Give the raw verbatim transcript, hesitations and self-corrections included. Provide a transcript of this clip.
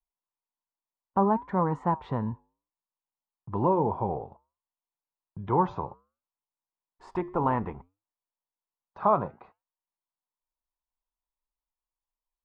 Electroreception. Blowhole. Dorsal. Stick the landing. Tonic.